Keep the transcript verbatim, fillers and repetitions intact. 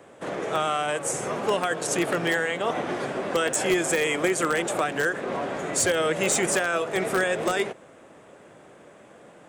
Uh, it's a little hard to see from near angle, but he is a laser rangefinder, so he shoots out infrared light